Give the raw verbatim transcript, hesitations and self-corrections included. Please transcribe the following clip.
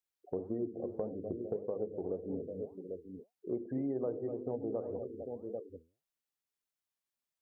produite afin de se préparer pour l'avenir. Et puis la gestion de l'argent.